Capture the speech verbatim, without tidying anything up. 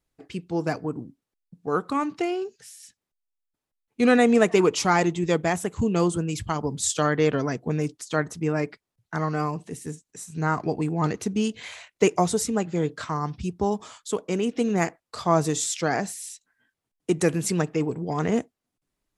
people that would work on things. You know what I mean? Like they would try to do their best. Like who knows when these problems started, or like when they started to be like, I don't know, this is this is not what we want it to be. They also seem like very calm people. So anything that causes stress, it doesn't seem like they would want it.